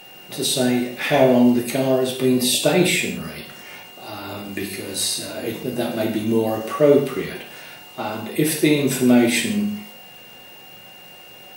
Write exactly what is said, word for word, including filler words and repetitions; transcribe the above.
to say how long the car has been stationary, um, because uh, it, that may be more appropriate. And if the information